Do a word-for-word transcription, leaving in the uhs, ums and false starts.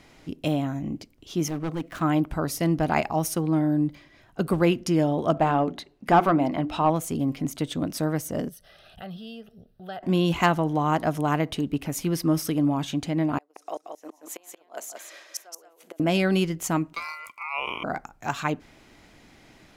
and he's a really kind person, but I also learned a great deal about government and policy and constituent services. And he let me have a lot of latitude because he was mostly in Washington and I was also in Los Angeles. So if the mayor needed something or a high